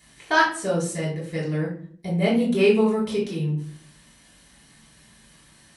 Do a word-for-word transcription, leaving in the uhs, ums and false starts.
"Thought so," said the fiddler, and then he gave over kicking.